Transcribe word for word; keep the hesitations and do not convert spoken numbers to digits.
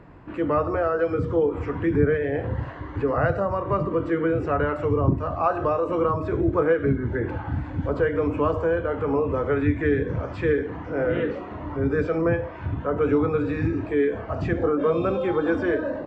के बाद में आज हम इसको छुट्टी दे रहे हैं। जब आया था हमारे पास तो बच्चे का वजन साढ़े आठ सौ ग्राम था, आज बारह सौ ग्राम से ऊपर है बेबी वेट। बच्चा एकदम स्वस्थ है। डॉक्टर मनोज धाकड़ जी के अच्छे निर्देशन में, डॉक्टर जोगेंद्र जी के अच्छे प्रबंधन की वजह से